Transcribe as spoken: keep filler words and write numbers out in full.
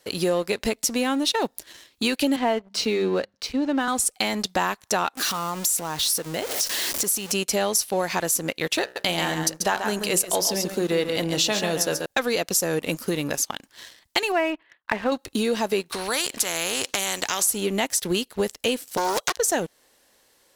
you'll get picked to be on the show. You can head to to the mouse and back dot com slash submit to see details for how to submit your trip, and, and that, that link, link is, is also included in the show notes of every episode, including this one. Anyway, I hope you have a great day, and I'll see you next week with a full episode.